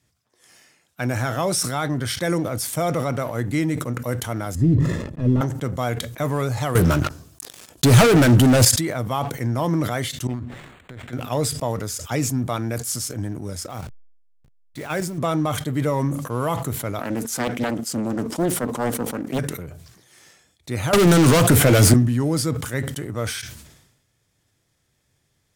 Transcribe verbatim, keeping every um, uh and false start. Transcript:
Eine herausragende Stellung als Förderer der Eugenik und Euthanasie erlangte bald Averell Harriman. Die Harriman-Dynastie erwarb enormen Reichtum durch den Ausbau des Eisenbahnnetzes in den U S A. Die Eisenbahn machte wiederum Rockefeller eine Zeit lang zum Monopolverkäufer von Erdöl. Die Harriman-Rockefeller-Symbiose prägte über